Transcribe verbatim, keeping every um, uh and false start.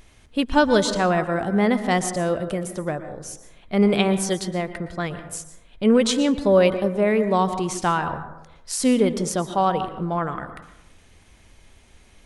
He published, however, a manifesto against the rebels, and in answer to their complaints, in which he employed a very lofty style, suited to so haughty a monarch.